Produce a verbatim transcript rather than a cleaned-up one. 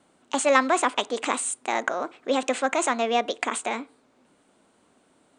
As the numbers of active clusters go, we have to focus on the real big cluster.